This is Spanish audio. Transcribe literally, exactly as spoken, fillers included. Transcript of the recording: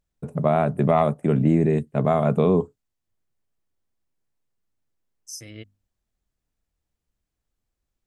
Tapaba, tapaba los tiros libres, tapaba todo. Sí,